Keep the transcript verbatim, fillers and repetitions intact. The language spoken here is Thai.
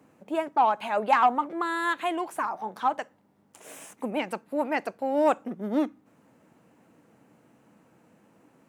ที่ยังต่อแถวยาวมากๆให้ลูกสาวของเขาแต่กูไม่อยากจะพูดไม่อยากจะพูด